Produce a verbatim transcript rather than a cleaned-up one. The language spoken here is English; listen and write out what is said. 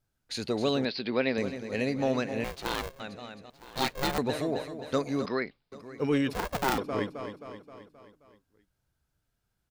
Because their willingness to do anything at any moment and any time was never before. Don't you agree? Well, you